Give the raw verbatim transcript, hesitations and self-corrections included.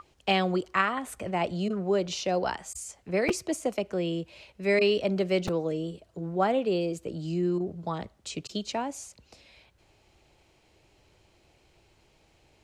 And we ask that you would show us very specifically, very individually, what it is that you want to teach us.